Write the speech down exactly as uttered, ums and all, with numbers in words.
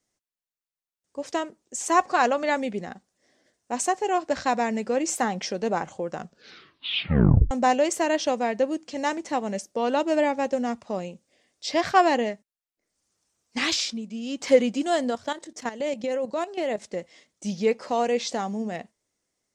گفتم صبر کن الان میرم میبینم. وسط راه به خبرنگاری سنگ شده برخوردم. بلای سرش آورده بود که نمیتوانست بالا برود و نه پایین. چه خبره؟ نشنیدی؟ تریدین رو انداختن تو تله، گروگان گرفته. دیگه کارش تمومه.